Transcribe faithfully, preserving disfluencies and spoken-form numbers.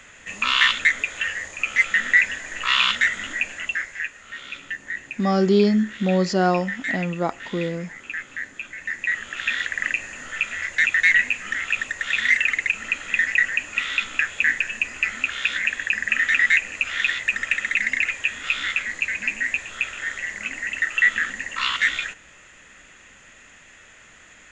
Merlin, Mozelle, and Raquel.